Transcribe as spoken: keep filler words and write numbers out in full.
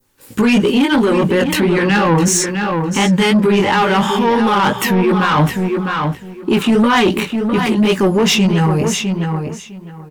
Breathe in a little breathe bit through your nose, your nose, and then breathe out a whole lot a through, your whole through your mouth. If you like, if you, like, you can make a whooshing noise.